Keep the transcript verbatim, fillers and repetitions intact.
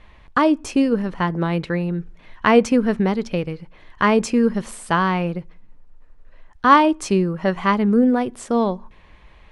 I too have had my dream. I too have meditated. I too have sighed. I too have had a moonlight soul.